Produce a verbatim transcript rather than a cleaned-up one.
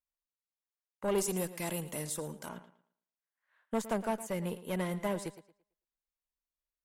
Poliisi nyökkää Rinteen suuntaan. Nostan katseeni ja näen täysin